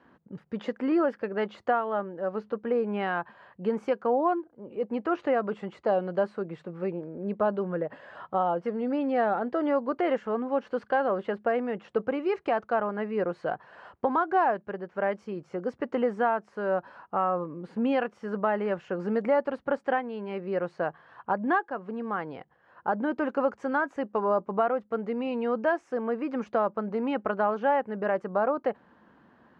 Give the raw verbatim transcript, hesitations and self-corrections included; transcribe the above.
впечатлилась, когда читала выступление Генсека ООН. Это не то, что я обычно читаю на досуге, чтобы вы не подумали. Тем не менее, Антонио Гутерриш, он вот что сказал, вы сейчас поймете, что прививки от коронавируса помогают предотвратить госпитализацию, смерть заболевших, замедляют распространение вируса. Однако, внимание, одной только вакцинацией побороть пандемию не удастся, и мы видим, что пандемия продолжает набирать обороты.